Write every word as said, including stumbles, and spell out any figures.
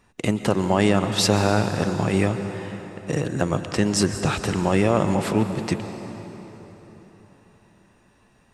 انت المية نفسها، المية آه، لما بتنزل تحت المية المفروض بتبقى